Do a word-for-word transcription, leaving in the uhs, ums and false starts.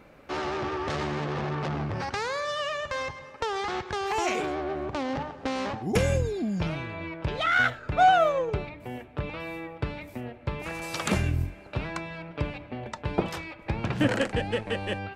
Hey! Woo! Yahoo!